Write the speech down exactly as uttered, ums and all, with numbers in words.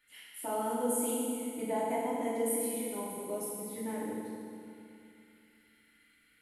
Falando assim, me dá até vontade de assistir de novo. Eu gosto muito de Naruto.